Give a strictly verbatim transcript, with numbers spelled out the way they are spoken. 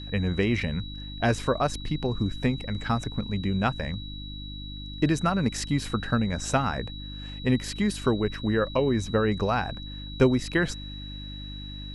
an evasion, as for us people who think and consequently do nothing, it is not an excuse for turning aside, an excuse for which we are always very glad, though we scarcely